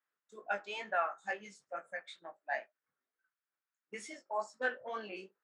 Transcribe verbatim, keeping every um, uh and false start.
to attain the highest perfection of life. This is possible only